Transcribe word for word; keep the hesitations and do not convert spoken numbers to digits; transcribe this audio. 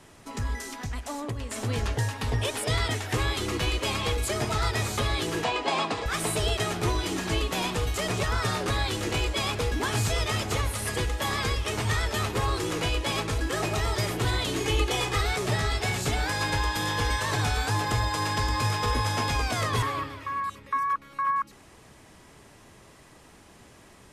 I always will. It's not a crime, baby, to wanna shine, baby. I see no point, baby, to draw a line, baby. Why should I justify if I'm not wrong, baby? The world is mine, baby. I'm gonna shine.